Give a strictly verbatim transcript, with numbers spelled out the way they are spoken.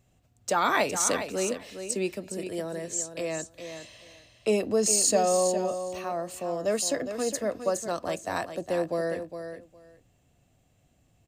die, die simply, simply, to be completely, to be completely honest. honest. And, and it was, it so, was so powerful. powerful. There were certain there points certain where it was not like that, like but, there that, were, but there were